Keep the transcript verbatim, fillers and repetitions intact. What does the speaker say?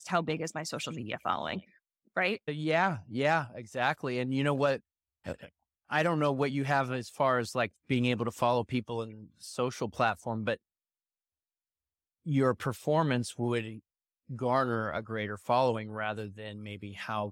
how big is my social media following, right? Yeah, yeah, exactly. And you know what? I don't know what you have as far as like being able to follow people in social platform, but your performance would garner a greater following rather than maybe how